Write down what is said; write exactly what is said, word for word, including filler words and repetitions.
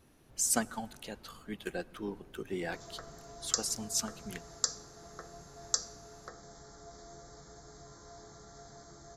cinquante-quatre rue de la Tour d'Oléac, soixante-cinq mille.